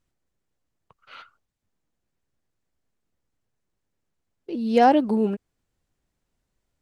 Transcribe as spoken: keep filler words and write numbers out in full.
यार घूम